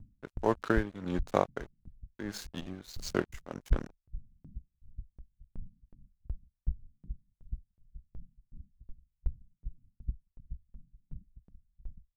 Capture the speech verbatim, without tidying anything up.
Before creating a new topic, please use the search function.